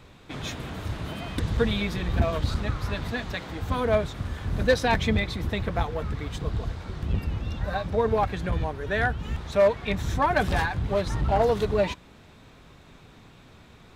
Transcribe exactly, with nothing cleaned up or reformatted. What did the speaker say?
Pretty easy to go snip, snip, snip, take a few photos, but this actually makes you think about what the beach looked like. That boardwalk is no longer there. So in front of that was all of the glacier.